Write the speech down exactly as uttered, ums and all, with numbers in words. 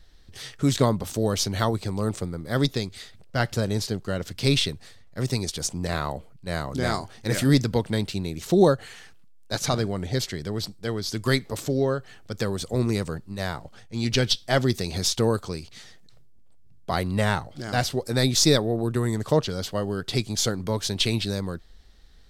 who's gone before us and how we can learn from them. Everything, back to that instant gratification, everything is just now, now, now. now. And yeah. if you read the book nineteen eighty-four, that's how they won in history. There was there was the great before, but there was only ever now. And you judge everything historically by now. now. That's what, and then you see that what we're doing in the culture. That's why we're taking certain books and changing them or